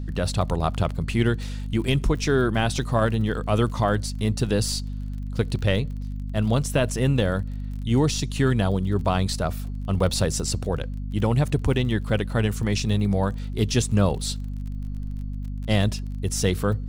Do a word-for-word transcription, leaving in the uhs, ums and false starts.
your desktop or laptop computer. You input your MasterCard and your other cards into this Click to Pay. And once that's in there, you are secure now when you're buying stuff on websites that support it. You don't have to put in your credit card information anymore. It just knows. And it's safer